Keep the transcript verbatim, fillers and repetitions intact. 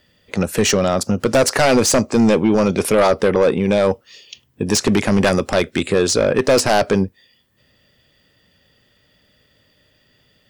an official announcement, but that's kind of something that we wanted to throw out there to let you know that this could be coming down the pike, because uh, it does happen.